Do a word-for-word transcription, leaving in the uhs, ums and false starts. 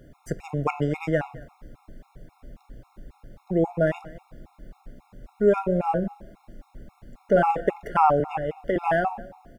จะเป็นแบบนี้อย่างรู้ไหมเรื่องนั้นกลายเป็นข่าวใหญ่ไปแล้ว